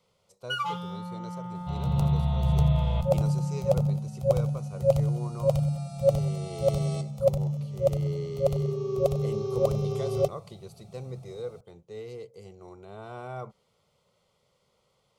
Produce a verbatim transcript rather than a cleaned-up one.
Estas que tú mencionas argentinos no los conocía. Y no sé si de repente sí pueda pasar que uno, eh, como que, en, como en mi caso, ¿no? Que yo estoy tan metido de repente en una